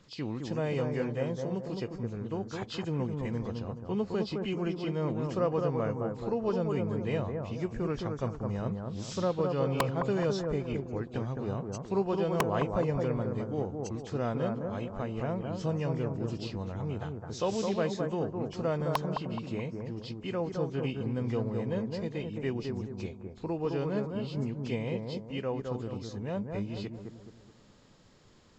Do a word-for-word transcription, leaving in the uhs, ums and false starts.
이 울트라에 연결된 소노프 제품들도 같이 등록이 되는 거죠. 소노프의 지피 브릿지는 울트라 버전 말고 프로 버전도 있는데요. 비교표를 잠깐 보면 울트라 버전이 하드웨어 스펙이 월등하고요. 프로 버전은 와이파이 연결만 되고 울트라는 와이파이랑 무선 연결 모두 지원을 합니다. 서브 디바이스도 울트라는 삼십이 개, 그리고 지피 라우터들이 있는 경우에는 최대 이백오십육 개, 프로 버전은 이십육 개의 지피 라우터들이 있으면 백이십